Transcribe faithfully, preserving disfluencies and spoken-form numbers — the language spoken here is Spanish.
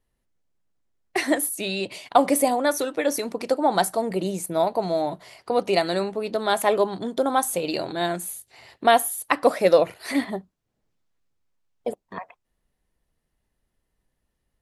Sí, aunque sea un azul, pero sí un poquito como más con gris, ¿no? Como, como tirándole un poquito más algo, un tono más serio, más, más acogedor. Exacto.